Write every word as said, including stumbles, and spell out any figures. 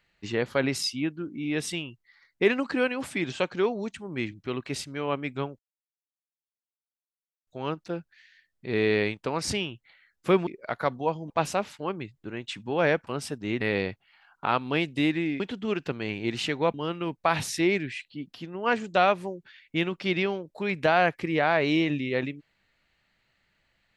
Já é falecido e, assim, ele não criou nenhum filho, só criou o último mesmo, pelo que esse meu amigão conta. É, então, assim, foi muito, acabou arrumando passar fome durante boa época, a infância dele. É, a mãe dele, muito duro também. Ele chegou amando parceiros que, que não ajudavam e não queriam cuidar, criar ele,